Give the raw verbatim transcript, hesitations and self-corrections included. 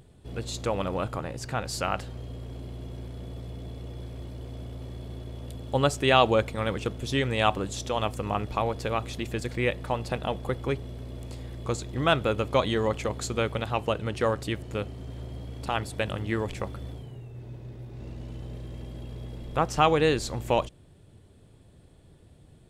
I just don't want to work on it. It's kind of sad. Unless they are working on it, which I presume they are, but they just don't have the manpower to actually physically get content out quickly. Because remember, they've got Euro Truck, so they're going to have like the majority of the time spent on Euro Truck. That's how it is, unfortunately.